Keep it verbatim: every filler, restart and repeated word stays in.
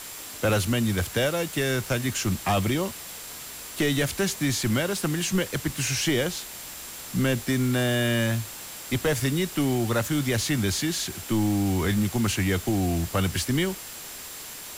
περασμένη Δευτέρα και θα λήξουν αύριο. Και για αυτές τις ημέρες θα μιλήσουμε επί της ουσίας με την ε, υπεύθυνη του Γραφείου Διασύνδεσης του Ελληνικού Μεσογειακού Πανεπιστημίου,